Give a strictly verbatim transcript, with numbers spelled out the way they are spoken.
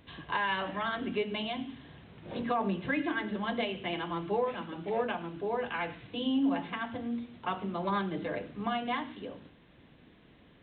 Uh, Ron's a good man. He called me three times in one day saying, I'm on board, I'm on board, I'm on board. I've seen what happened up in Milan, Missouri. My nephew